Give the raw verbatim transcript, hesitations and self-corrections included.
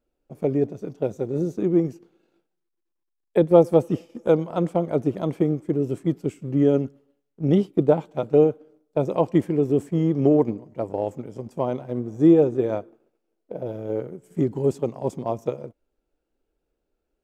Man verliert das Interesse. Das ist übrigens etwas, was ich am Anfang, als ich anfing, Philosophie zu studieren, nicht gedacht hatte, dass auch die Philosophie Moden unterworfen ist, und zwar in einem sehr, sehr äh, viel größeren Ausmaße.